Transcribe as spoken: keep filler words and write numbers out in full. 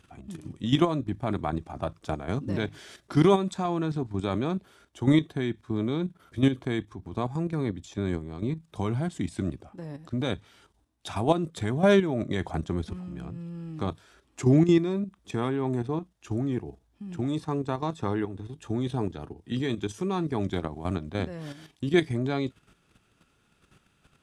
이제 뭐 이런 비판을 많이 받았잖아요. 근데 네. 그런 차원에서 보자면 종이 테이프는 비닐 테이프보다 환경에 미치는 영향이 덜 할 수 있습니다. 네. 근데 자원 재활용의 관점에서 보면, 음. 그러니까 종이는 재활용해서 종이로, 음. 종이 상자가 재활용돼서 종이 상자로, 이게 이제 순환 경제라고 하는데 네. 이게 굉장히